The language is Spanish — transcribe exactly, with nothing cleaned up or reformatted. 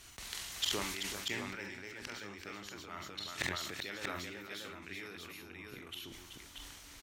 Su ambientación predilecta son zonas urbanas, en especial el ambiente sombrío de los suburbios.